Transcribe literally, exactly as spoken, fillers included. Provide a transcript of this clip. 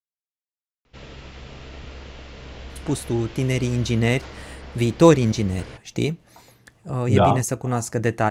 Spus tu, tinerii ingineri, viitori ingineri, știi? E da. bine să cunoască detalii.